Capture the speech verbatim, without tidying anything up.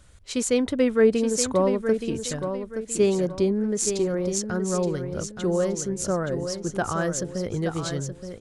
She seemed to be reading the scroll of the future, seeing a dim, mysterious unrolling of joys and sorrows with the eyes of her inner vision.